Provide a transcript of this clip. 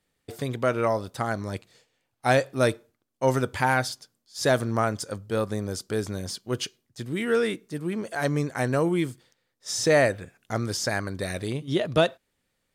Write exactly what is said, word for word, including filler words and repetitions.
think about it all the time. Like I like over the past seven months of building this business, which did we really, did we, I mean, I know we've said I'm the salmon daddy. Yeah, but